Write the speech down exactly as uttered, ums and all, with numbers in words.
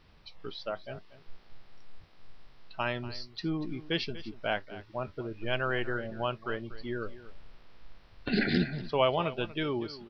per second times two efficiency factors, one for the generator and one for any key earth. So what I wanted to do was